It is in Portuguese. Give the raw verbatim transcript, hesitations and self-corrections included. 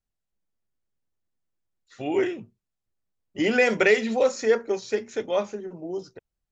Fui. E lembrei de você, porque eu sei que você gosta de música.